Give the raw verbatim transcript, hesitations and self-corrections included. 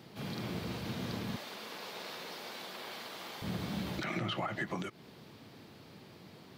God knows why people do.